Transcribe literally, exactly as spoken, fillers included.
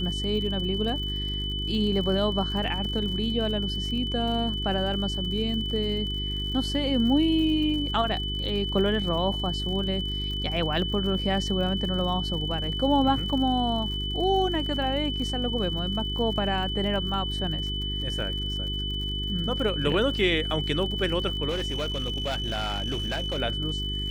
una serie, una película, y le podemos bajar harto el brillo a la lucecita para dar más ambiente. No sé, es muy... Ahora, eh, colores rojos, azules, ya igual por realidad seguramente no lo vamos a ocupar. Es como más uh-huh. como una que otra vez quizás lo ocupemos. Es más como para tener más opciones. Exacto, exacto. Mm. No, pero lo pero... bueno es que aunque no ocupes los otros colores, igual cuando ocupas la luz blanca o la luz